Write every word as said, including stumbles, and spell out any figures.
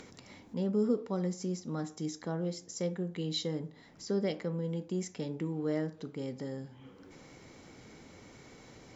Neighbourhood policies must discourage segregation so that communities can do well together